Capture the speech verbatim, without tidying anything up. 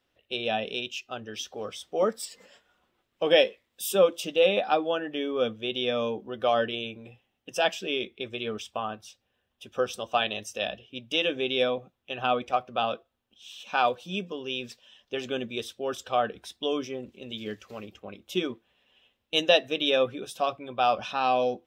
A I H underscore sports. Okay, so today I want to do a video regarding, it's actually a video response to Personal Finance Dad. He did a video and how he talked about how he believes there's going to be a sports card explosion in the year twenty twenty-two. In that video, he was talking about how